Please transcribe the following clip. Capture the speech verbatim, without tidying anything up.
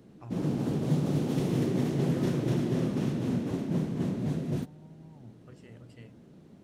อ๋อโอเคโอเค